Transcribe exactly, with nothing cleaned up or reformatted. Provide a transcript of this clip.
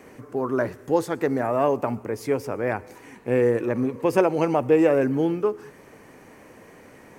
por la esposa que me ha dado tan preciosa. Vea, eh, la, mi esposa es la mujer más bella del mundo.